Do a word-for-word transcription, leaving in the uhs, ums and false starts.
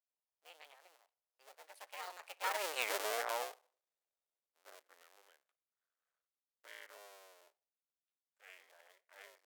Dime, ya, dime. Y yo creo que eso ha quedado más que claro y yo pero en el primer momento. Pero eh, hay, hay,